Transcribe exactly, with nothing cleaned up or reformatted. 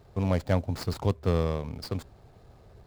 Nu mai știam cum să scot, uh, să